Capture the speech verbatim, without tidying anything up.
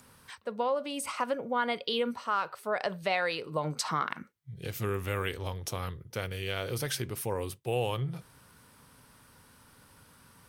The Wallabies haven't won at Eden Park for a very long time. Yeah, for a very long time, Danny. Uh, it was actually before I was born.